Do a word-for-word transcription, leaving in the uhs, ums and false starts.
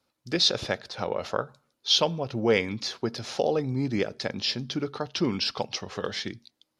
This effect, however, somewhat waned with the falling media attention to the cartoons controversy.